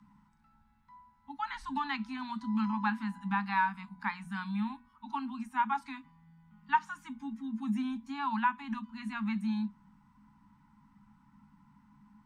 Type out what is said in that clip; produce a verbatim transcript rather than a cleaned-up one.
Vous connaissez ce qu'on qui est tout le monde pour faire bagarre avec ou Kaizamion, ou qu'on pour ça parce que l'absence c'est pour pour pour dignité ou la paix de préserver dignité.